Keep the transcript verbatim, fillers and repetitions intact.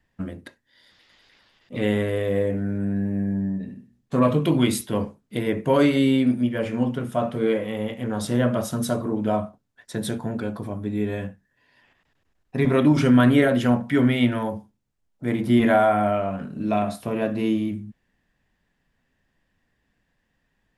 Ehm, soprattutto questo, e poi mi piace molto il fatto che è, è una serie abbastanza cruda, nel senso che comunque ecco, fa vedere, riproduce in maniera diciamo più o meno veritiera la storia dei